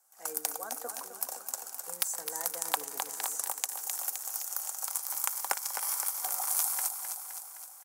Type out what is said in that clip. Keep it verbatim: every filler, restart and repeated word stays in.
I want to cook ensaladang dilis.